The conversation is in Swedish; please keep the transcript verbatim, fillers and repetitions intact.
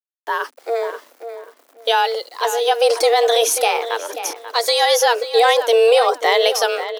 Mm. Jag, alltså jag vill typ inte riskera något. Alltså jag är, så, jag är inte emot det liksom.